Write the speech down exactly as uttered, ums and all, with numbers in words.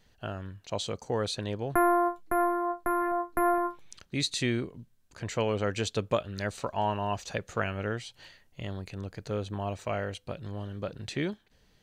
Um, it's also a chorus enable. These two controllers are just a button. They're for on-off type parameters, and we can look at those modifiers, button one and button two.